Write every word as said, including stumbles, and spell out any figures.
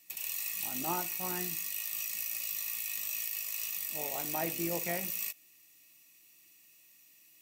I'm not fine. Oh, I might be okay.